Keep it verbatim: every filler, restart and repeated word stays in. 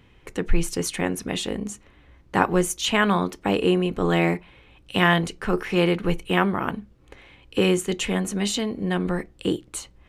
The Priestess Transmissions, that was channeled by Amy Belair and co-created with Amron, is the transmission number eight.